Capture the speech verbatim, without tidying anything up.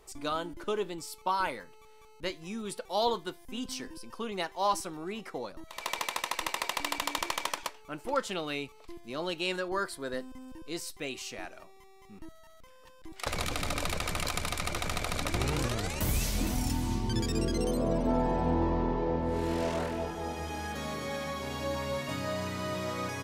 gun could have inspired, that used all of the features, including that awesome recoil. Unfortunately, the only game that works with it is Space Shadow. Hmm.